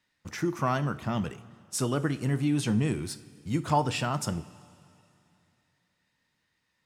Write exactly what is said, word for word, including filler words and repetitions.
True crime or comedy, celebrity interviews or news, you call the shots on